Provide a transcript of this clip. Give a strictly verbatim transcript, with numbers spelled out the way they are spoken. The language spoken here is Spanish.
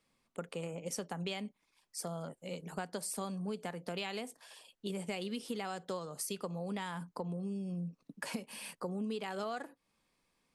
porque eso también, so, eh, los gatos son muy territoriales, y desde ahí vigilaba todo, ¿sí? Como una, como un, como un mirador